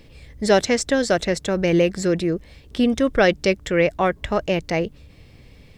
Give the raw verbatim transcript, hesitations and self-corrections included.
যথেষ্ট যথেষ্ট বেলেগ যদিও কিন্তু প্ৰত্যেকটোৰে অৰ্থ এটাই